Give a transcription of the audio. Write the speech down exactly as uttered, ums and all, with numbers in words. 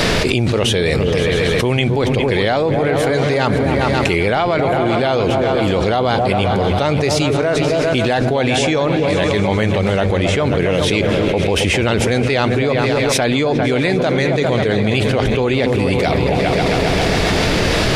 improcedente. Fue un impuesto creado por el Frente Amplio que grava a los jubilados y los grava en importantes cifras, y la coalición, en aquel momento no era coalición, pero era así, oposición al Frente Amplio, salió violentamente contra el ministro Astori a criticarlo.